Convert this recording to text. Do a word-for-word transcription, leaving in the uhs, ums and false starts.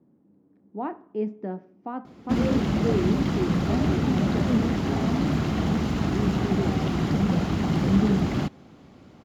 What is the fastest way to Stanley?